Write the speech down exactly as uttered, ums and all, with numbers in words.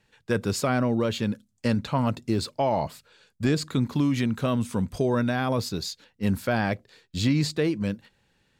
that the Sino-Russian entente is off. This conclusion comes from poor analysis. In fact, Xi's statement